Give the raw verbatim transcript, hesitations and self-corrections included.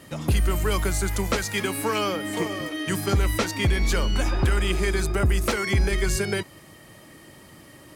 Keep it real cause it's too risky to fraud. You feeling frisky then jump. Dirty hitters bury thirty niggas in their